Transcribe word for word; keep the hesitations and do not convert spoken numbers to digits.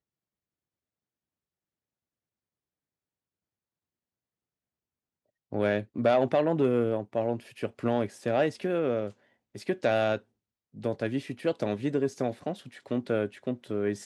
Ouais, bah, en parlant de en parlant de futurs plans et cetera, est-ce que, heu, est-ce que tu as dans ta vie future, tu as envie de rester en France ou tu comptes, heu, tu comptes, heu, ess